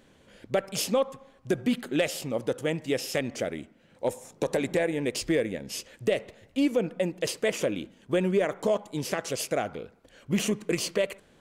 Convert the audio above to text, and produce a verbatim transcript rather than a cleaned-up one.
But it's not the big lesson of the twentieth century of totalitarian experience that even and especially when we are caught in such a struggle, we should respect